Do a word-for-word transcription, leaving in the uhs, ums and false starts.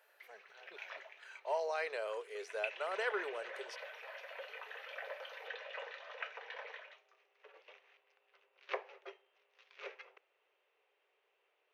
All I know is that not everyone can...